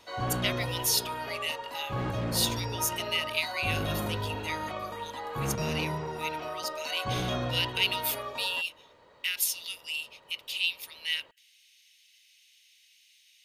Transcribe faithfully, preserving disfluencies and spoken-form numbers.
everyone's story that um, struggles in that area of thinking they're a girl in a boy's body or a boy in a girl's body. But I know for me, absolutely, it came from that